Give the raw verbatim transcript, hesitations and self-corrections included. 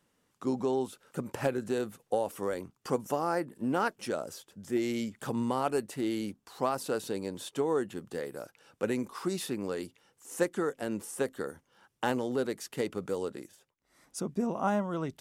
Google's competitive offering provide not just the commodity processing and storage of data, but increasingly thicker and thicker analytics capabilities. So, Bill, I am really